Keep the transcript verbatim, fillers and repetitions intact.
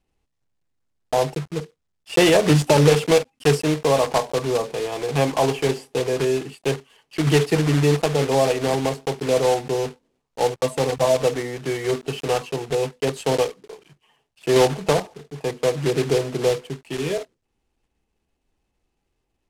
Mantıklı. Şey ya, dijitalleşme kesinlikle o ara patladı zaten yani. Hem alışveriş siteleri, işte şu Getir bildiğim kadarıyla o ara inanılmaz popüler oldu. Ondan sonra daha da büyüdü, yurt dışına açıldı. Geç sonra şey oldu da tekrar geri döndüler Türkiye'ye.